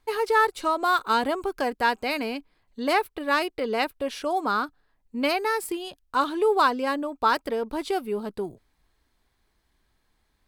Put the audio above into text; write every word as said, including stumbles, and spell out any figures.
બે હજાર છમાં આરંભ કરતા તેણે 'લેફ્ટ રાઈટ લેફ્ટ' શોમાં નૈના સિંહ આહલુવાલિયાનું પાત્ર ભજવ્યું હતું.